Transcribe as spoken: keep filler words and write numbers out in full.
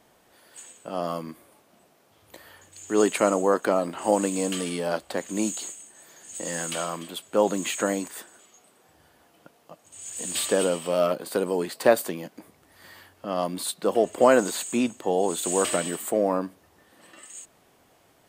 Um, really trying to work on honing in the uh, technique and um, just building strength instead of uh, instead of always testing it. Um, the whole point of the speed pull is to work on your form